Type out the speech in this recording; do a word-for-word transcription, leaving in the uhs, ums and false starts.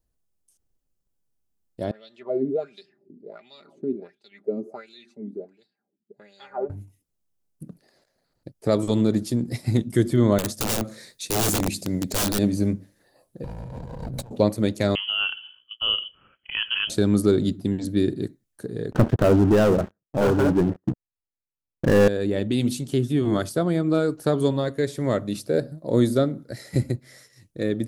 Yani bence bayağı güzeldi. Ya ama şöyle tabii Galatasaraylılar için güzeldi. Ee, Trabzonlar için kötü bir maçtı. Ben şey izlemiştim bir tane bizim e, toplantı mekanı arkadaşlarımızla gittiğimiz bir e, kafe tarzı bir yer var. Orada izlemiştim. Ee, yani benim için keyifli bir maçtı ama yanımda Trabzonlu arkadaşım vardı işte. O yüzden e, bir